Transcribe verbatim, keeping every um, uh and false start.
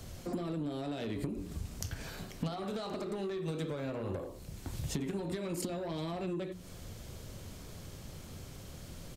നാല് നാലായിരിക്കും. നാനൂറ്റി നാൽപ്പത്തെട്ട് കൊണ്ട് ഇരുന്നൂറ്റി പതിനാറുണ്ടോ? ശരിക്കും നോക്കിയാൽ മനസ്സിലാവും ആറിൻ്റെ